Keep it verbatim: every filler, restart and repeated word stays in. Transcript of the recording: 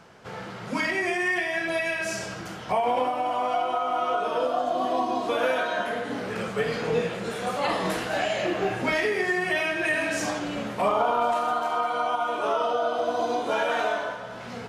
When it's all over, when it's all